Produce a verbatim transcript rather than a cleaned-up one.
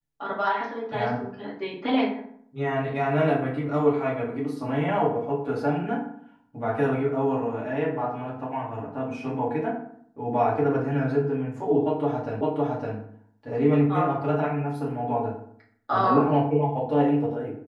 أربعة على حسب أنت عايز يعني ممكن قد إيه، تلاتة. يعني يعني انا بجيب اول حاجه، بجيب الصينيه وبحط سمنه، وبعد كده بجيب اول رقايه بعد ما انا طبعا غرقتها بالشوربه وكده، وبعد كده بدهنها زبده من فوق واحط واحده تانية، واحط واحده تانية، تقريبا اتنين اه. او تلاته اعمل نفس الموضوع ده. طب اه. اللحمه المفرومه احطها امتى طيب؟